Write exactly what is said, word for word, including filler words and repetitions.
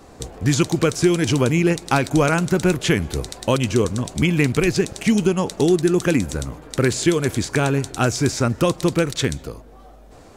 Disoccupazione giovanile al quaranta per cento. Ogni giorno mille imprese chiudono o delocalizzano. Pressione fiscale al sessantotto per cento.